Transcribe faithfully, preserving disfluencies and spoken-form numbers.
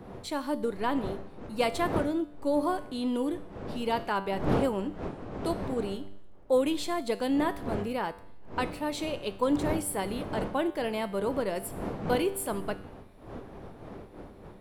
शाह दुर्रानी याच्याकडून कोह-इ-नूर हिरा ताब्यात घेऊन तो पुरी, ओडिशा जगन्नाथ मंदिरात अठराशे एकोणचाळीस साली अर्पण करण्याबरोबरच बरीच संपत्ती